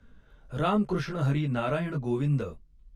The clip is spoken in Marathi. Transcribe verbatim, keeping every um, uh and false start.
राम कृष्ण हरी नारायण गोविंद